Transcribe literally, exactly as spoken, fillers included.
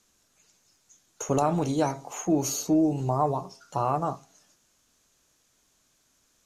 普拉穆迪亚库苏马瓦达纳。